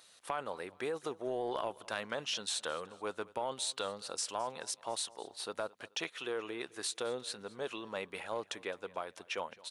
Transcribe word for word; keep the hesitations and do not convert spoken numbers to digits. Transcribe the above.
Finally, build the wall of dimension stone with the bond stones as long as possible, so that particularly the stones in the middle may be held together by the joints.